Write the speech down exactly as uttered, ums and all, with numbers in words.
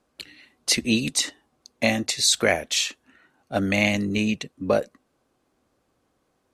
To eat and to scratch, a man need but